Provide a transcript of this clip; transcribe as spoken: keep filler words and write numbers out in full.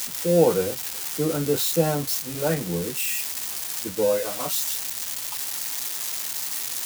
order to understand the language?" the boy asked.